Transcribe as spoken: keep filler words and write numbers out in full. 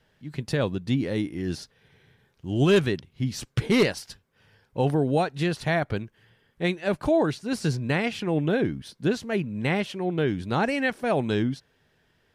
You can tell the D A is livid. He's pissed over what just happened. And, of course, this is national news. This made national news, not N F L news.